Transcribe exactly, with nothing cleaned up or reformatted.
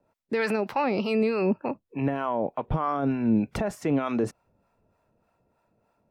there was no point. He knew. Now, upon testing on this